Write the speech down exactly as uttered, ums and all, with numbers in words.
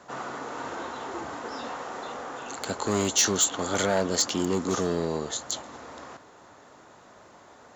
Какое чувство, радость или грусть?